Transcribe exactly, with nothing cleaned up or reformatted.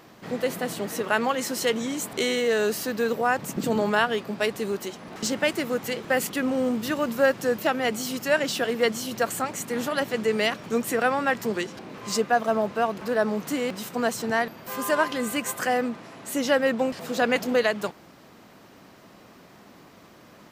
Contestation, c'est vraiment les socialistes et euh, ceux de droite qui en ont marre et qui n'ont pas été votés. J'ai pas été votée parce que mon bureau de vote fermait à dix-huit heures et je suis arrivée à dix-huit heures cinq, c'était le jour de la fête des mères, donc c'est vraiment mal tombé. J'ai pas vraiment peur de la montée du Front National. Faut savoir que les extrêmes, c'est jamais bon, faut jamais tomber là-dedans.